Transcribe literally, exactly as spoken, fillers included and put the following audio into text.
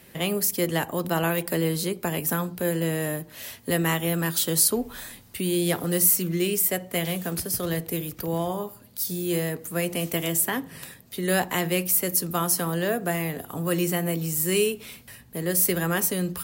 Où il y a de la haute valeur écologique, par exemple le, le marais Marcheseau. Puis on a ciblé sept terrains comme ça sur le territoire qui euh, pouvaient être intéressants. Puis là, avec cette subvention-là, ben on va les analyser. Mais là, c'est vraiment c'est une